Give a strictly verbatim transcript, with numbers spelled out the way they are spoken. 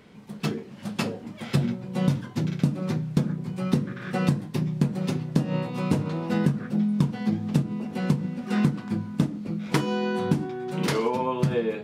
Your lips